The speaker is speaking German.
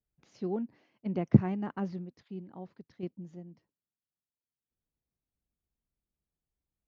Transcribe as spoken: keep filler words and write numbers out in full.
Situation, in der keine Asymmetrien aufgetreten sind.